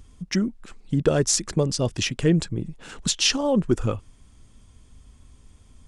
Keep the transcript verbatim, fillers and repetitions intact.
Duke, he died six months after she came to me, was charmed with her.